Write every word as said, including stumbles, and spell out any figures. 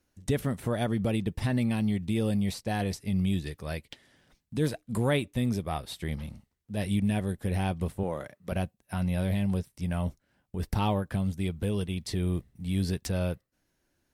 different for everybody depending on your deal and your status in music. Like, there's great things about streaming that you never could have before. But at, on the other hand, with, you know, with power comes the ability to use it to